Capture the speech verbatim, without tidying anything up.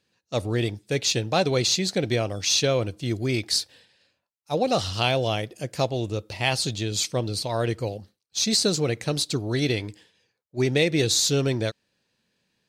of reading fiction. By the way, she's going to be on our show in a few weeks. I want to highlight a couple of the passages from this article. She says when it comes to reading, we may be assuming that